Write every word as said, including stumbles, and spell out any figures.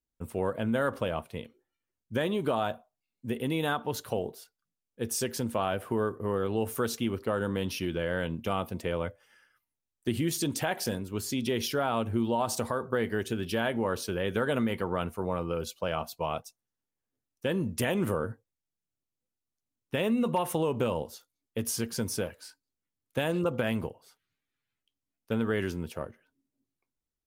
four, and they're a playoff team. Then you got the Indianapolis Colts at six and five, who are who are a little frisky with Gardner Minshew there and Jonathan Taylor. The Houston Texans with C J Stroud, who lost a heartbreaker to the Jaguars today. They're going to make a run for one of those playoff spots. Then Denver. Then the Buffalo Bills at six and six. Then the Bengals. Then the Raiders and the Chargers.